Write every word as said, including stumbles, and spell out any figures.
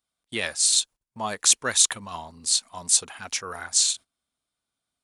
"Yes, my express commands," answered Hatteras.